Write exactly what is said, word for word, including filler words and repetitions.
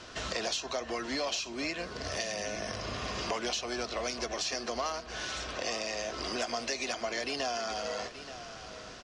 El azúcar volvió a subir, eh, volvió a subir otro veinte por ciento más, eh, las mantecas y las margarinas